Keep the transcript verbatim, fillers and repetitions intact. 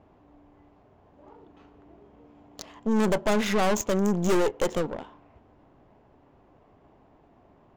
надо пожалуйста не делай этого